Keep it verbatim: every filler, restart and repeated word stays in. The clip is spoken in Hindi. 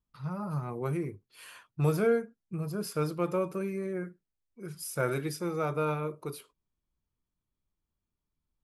हाँ हाँ वही। मुझे मुझे सच बताओ तो ये सैलरी से ज्यादा कुछ।